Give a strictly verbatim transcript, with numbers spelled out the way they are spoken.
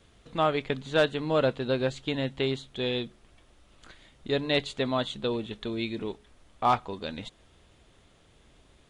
Novi kad izađe morate da ga skinete isto je, jer nećete moći da uđete u igru ako ga niste.